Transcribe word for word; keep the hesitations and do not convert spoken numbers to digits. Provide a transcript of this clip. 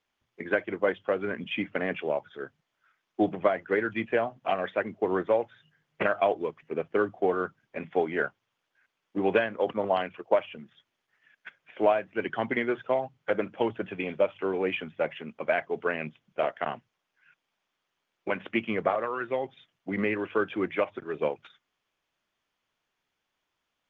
Executive Vice President and Chief Financial Officer, who will provide greater detail on our second quarter results and our outlook for the third quarter and full year. We will then open the line for questions. Slides that accompany this call have been posted to the Investor Relations section of A C C O Brands dot com. When speaking about our results, we may refer to adjusted results.